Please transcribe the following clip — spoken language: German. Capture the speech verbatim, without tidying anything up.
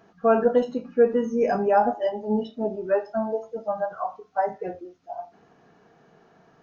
Folgerichtig führte sie am Jahresende nicht nur die Weltrangliste, sondern auch die Preisgeldliste an.